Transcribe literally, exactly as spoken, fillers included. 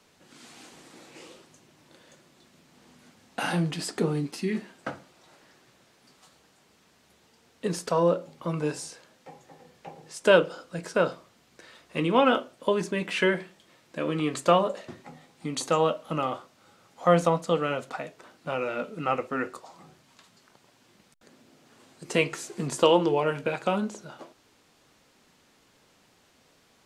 I'm just going to install it on this stub like so. And you want to always make sure that when you install it, you install it on a horizontal run of pipe, not a not a vertical. The tank's installed and the water's back on, so